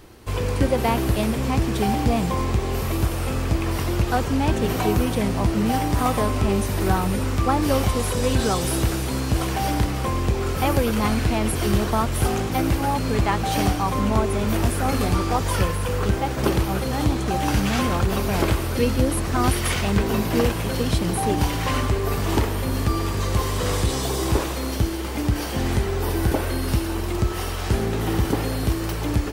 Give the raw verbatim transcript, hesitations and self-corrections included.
To the back-end packaging plant. Automatic division of milk powder cans from one row to three rows. Every nine cans in a box, and more production of more than a thousand boxes. Effective alternative to manual labor. Reduce costs and improve efficiency.